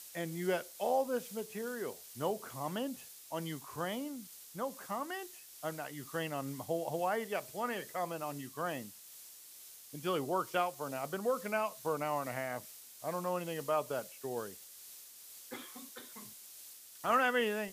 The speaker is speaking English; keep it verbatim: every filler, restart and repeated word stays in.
And you got all this material. No comment on Ukraine? No comment? I'm not Ukraine on Hawaii. You got plenty of comment on Ukraine until he works out for an hour. I've been working out for an hour and a half. I don't know anything about that story. I don't have anything